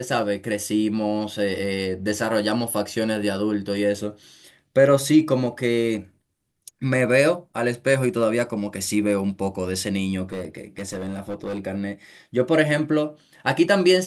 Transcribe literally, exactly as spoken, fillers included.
¿sabes? Crecimos, eh, eh, desarrollamos facciones de adulto y eso. Pero sí, como que me veo al espejo y todavía como que sí veo un poco de ese niño que, que, que se ve en la foto del carnet. Yo, por ejemplo, aquí también